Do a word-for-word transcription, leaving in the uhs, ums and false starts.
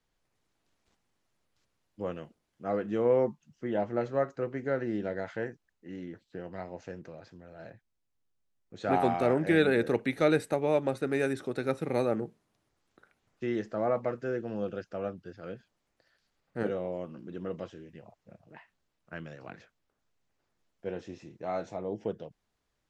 Bueno, a ver, yo fui a Flashback Tropical y la cajé y yo me la gocé en todas, en verdad, ¿eh? O Me sea, contaron que eh, el, Tropical estaba más de media discoteca cerrada, ¿no? sí, estaba la parte de como del restaurante, ¿sabes? Eh, Pero no, yo me lo pasé bien, igual. Pero, bah, a mí me da igual eso. Pero sí, sí, ya el Salou fue top.